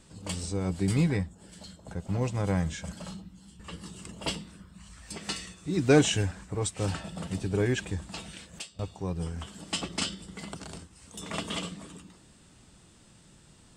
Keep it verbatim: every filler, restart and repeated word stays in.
задымили как можно раньше. И дальше просто эти дровишки обкладываем.